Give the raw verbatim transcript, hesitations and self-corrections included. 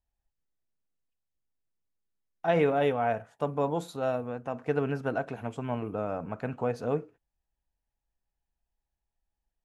ايوه ايوه عارف. طب بص، آه، طب كده بالنسبه للاكل احنا وصلنا لمكان كويس قوي.